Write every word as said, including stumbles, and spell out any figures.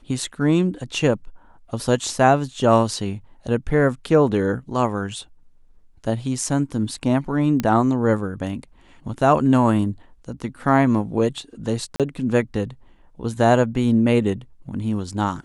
He screamed a chip of such savage jealousy at a pair of killdeer lovers that he sent them scampering down the river bank without knowing that the crime of which they stood convicted was that of being mated when he was not.